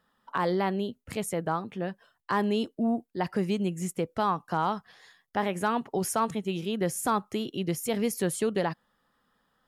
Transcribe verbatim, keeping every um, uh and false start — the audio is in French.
à l'année précédente, là, année où la COVID n'existait pas encore. Par exemple, au Centre intégré de santé et de services sociaux de la